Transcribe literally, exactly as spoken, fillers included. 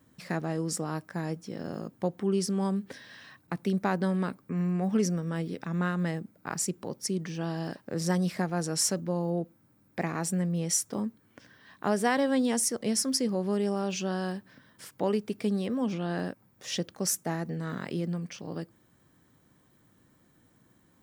nechávajú zlákať populizmom. A tým pádom mohli sme mať a máme asi pocit, že zanecháva za sebou prázdne miesto. Ale zároveň ja, si, ja som si hovorila, že v politike nemôže všetko stáť na jednom človeku.